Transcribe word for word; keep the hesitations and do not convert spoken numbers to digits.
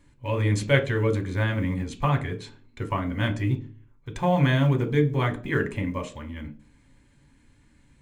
While the inspector was examining his pockets to find them empty, a tall man with a big black beard came bustling in.